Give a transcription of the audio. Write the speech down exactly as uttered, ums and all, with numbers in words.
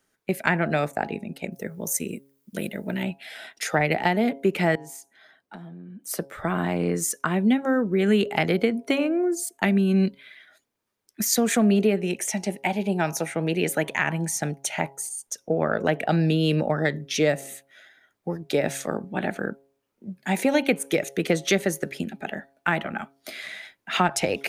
If I don't know if that even came through. We'll see later when I try to edit because um surprise, I've never really edited things. I mean, social media, the extent of editing on social media is like adding some text or like a meme or a GIF or GIF or whatever. I feel like it's GIF because GIF is the peanut butter. I don't know. Hot take.